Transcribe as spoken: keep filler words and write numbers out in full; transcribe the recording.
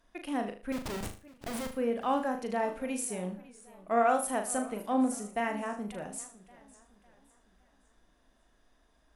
have it prequel, as if we had all got to die pretty soon, or else have something almost as bad happen to us.